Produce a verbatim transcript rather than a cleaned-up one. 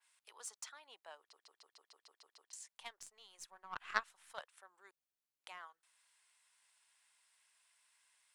It was a tiny boat. Kemp's knees were not half a foot from Ruth's gown.